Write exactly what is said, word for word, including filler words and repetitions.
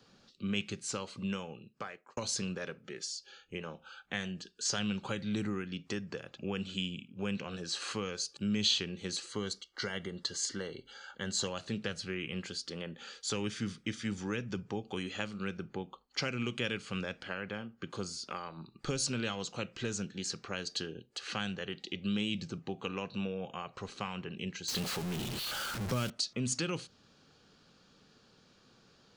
make itself known by crossing that abyss, you know. And Simon quite literally did that when he went on his first mission, his first dragon to slay. And so I think that's very interesting. And so if you've if you've read the book or you haven't read the book, try to look at it from that paradigm, because um, personally I was quite pleasantly surprised to to find that it, it made the book a lot more uh, profound and interesting for me. But instead of